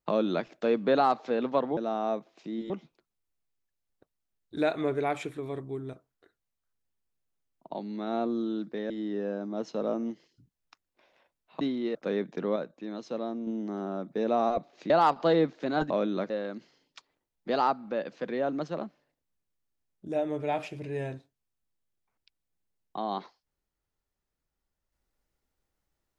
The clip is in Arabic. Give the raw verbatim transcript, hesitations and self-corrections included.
هقول لك. طيب بيلعب في ليفربول؟ بيلعب في لا، ما بيلعبش في ليفربول، لا. عمال بي مثلا في. طيب دلوقتي مثلا آه، بيلعب في بيلعب طيب في نادي، اقول لك آه، بيلعب في الريال مثلا؟ لا، ما بيلعبش في الريال. اه